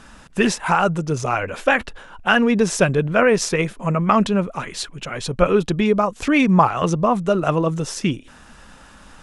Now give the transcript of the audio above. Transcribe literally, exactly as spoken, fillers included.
This had the desired effect, and we descended very safe on a mountain of ice, which I supposed to be about three miles above the level of the sea.